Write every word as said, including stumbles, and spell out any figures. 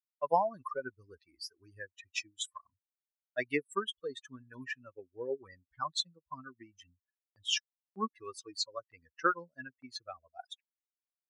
Of all incredibilities that we have to choose from, I give first place to a notion of a whirlwind pouncing upon a region and scrupulously selecting a turtle and a piece of alabaster.